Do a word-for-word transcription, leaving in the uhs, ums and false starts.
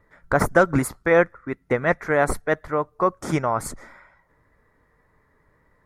Cus Douglas paired with Demetrias Petrokokkinos.